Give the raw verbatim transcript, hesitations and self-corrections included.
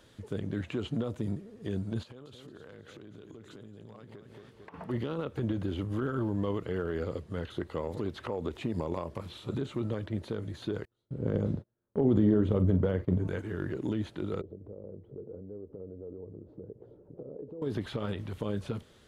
thing. There's just nothing in this hemisphere, actually, that looks anything like it. We got up into this very remote area of Mexico. It's called the Chimalpas. This was nineteen seventy-six. And over the years, I've been back into that area at least a dozen times, but I've never found another one of the snakes. Uh, it's always exciting to find some,